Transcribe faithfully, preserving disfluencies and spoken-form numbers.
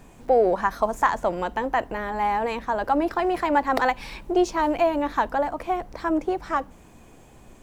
ปู่ค่ะเขาสะสมมาตั้งแต่นานแล้วเลยค่ะแล้วก็ไม่ค่อยมีใครมาทำอะไรดิฉันเองอะค่ะก็เลยโอเคทำที่พัก